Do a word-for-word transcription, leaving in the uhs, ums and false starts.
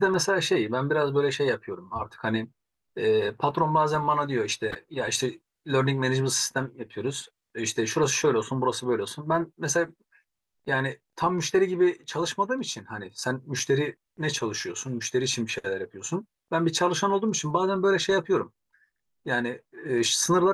de mesela şey ben biraz böyle şey yapıyorum artık hani e, patron bazen bana diyor işte ya işte learning management sistem yapıyoruz. E, İşte şurası şöyle olsun, burası böyle olsun. Ben mesela yani tam müşteri gibi çalışmadığım için hani sen müşteri ne çalışıyorsun? Müşteri için bir şeyler yapıyorsun. Ben bir çalışan olduğum için bazen böyle şey yapıyorum. Yani e, sınırları